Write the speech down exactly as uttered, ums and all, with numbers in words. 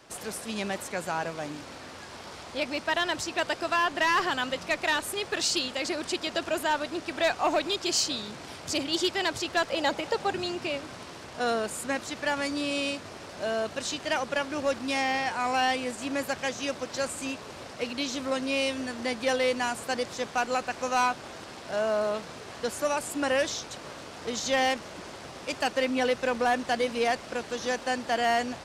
Mistrovství Německa zároveň. Jak vypadá například taková dráha? Nám teďka krásně prší, takže určitě to pro závodníky bude o hodně těžší. Přihlížíte například i na tyto podmínky? Jsme připraveni, prší teda opravdu hodně, ale jezdíme za každého počasí, i když v loni v neděli nás tady přepadla taková doslova smršť, že i Tatry měli problém tady vyjet, protože ten terén